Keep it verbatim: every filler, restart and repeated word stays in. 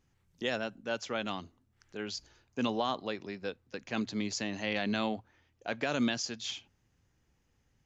Yeah, that that's right on. There's been a lot lately that that come to me saying, "Hey, I know I've got a message.